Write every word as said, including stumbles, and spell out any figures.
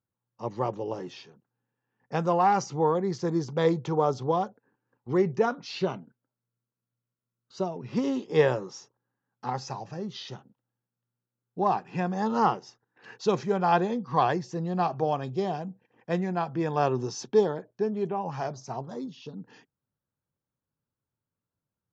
of revelation. And the last word, he said, he's made to us what? Redemption. So he is our salvation. What? Him and us. So if you're not in Christ and you're not born again and you're not being led of the Spirit, then you don't have salvation.